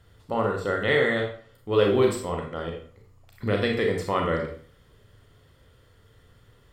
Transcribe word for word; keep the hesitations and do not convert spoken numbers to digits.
spawn in a certain area, well, they would spawn at night. But I think they can spawn during